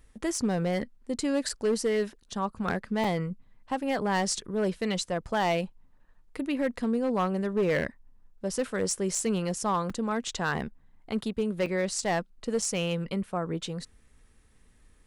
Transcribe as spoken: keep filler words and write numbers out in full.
At this moment, the two exclusive Chalkmark men, having at last really finished their play, could be heard coming along in the rear, vociferously singing a song to march time, and keeping vigorous step to the same in far-reaching